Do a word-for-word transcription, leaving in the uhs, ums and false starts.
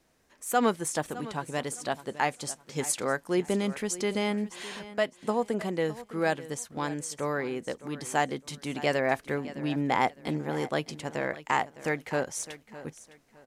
Some of the stuff that we talk about is stuff that I've just historically been interested in, but the whole thing kind of grew out of this one story that we decided to do together after we met and really liked each other at Third Coast, which